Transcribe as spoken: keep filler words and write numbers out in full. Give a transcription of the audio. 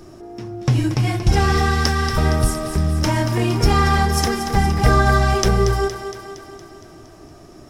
You can dance every dance with the guy who